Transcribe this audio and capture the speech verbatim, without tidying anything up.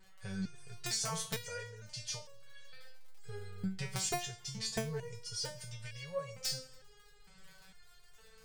øh, det samspil, der er mellem de to. Øh, derfor synes jeg, at din stemme er interessant, fordi vi lever i en tid,